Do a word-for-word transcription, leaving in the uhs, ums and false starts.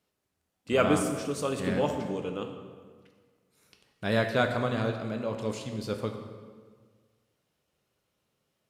Die ja, ja bis zum Schluss auch nicht yeah. gebrochen wurde, ne? Naja, klar, kann man ja halt am Ende auch drauf schieben, ist ja voll...